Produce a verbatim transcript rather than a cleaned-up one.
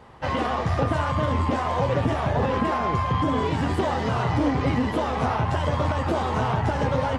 往上蹦跳，我们跳，我们跳，鼓一直撞啊，鼓一直撞啊，大家都在撞啊，大家都在